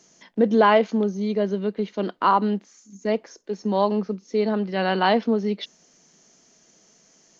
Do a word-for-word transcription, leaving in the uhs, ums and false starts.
mit Live-Musik, also wirklich von abends sechs bis morgens um zehn haben die da Live-Musik.